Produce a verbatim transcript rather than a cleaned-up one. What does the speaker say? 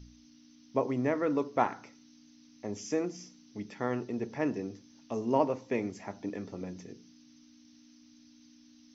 But we never look back, and since we turned independent, a lot of things have been implemented.